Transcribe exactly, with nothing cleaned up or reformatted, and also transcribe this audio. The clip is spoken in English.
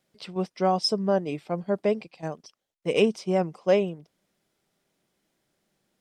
to withdraw some money from her bank account, the A T M claimed.